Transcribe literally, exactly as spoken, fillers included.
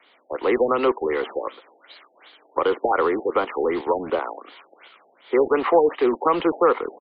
at least on a nuclear sub. But his batteries eventually run down. He'll been forced to come to surface